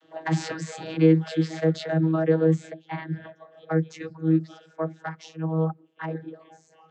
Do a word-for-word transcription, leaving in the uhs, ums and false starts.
associated to such a modulus M are two groups for fractional ideals.